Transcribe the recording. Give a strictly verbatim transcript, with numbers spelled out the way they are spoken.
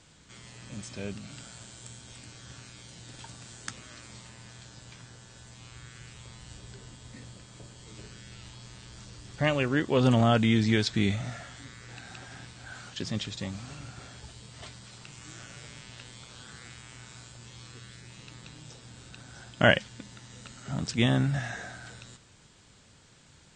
instead. Apparently root wasn't allowed to use U S B, which is interesting. Alright, once again.